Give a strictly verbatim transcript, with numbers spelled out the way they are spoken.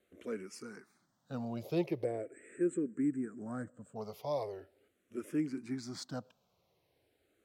and played it safe. And when we think about his obedient life before the Father, the things that Jesus stepped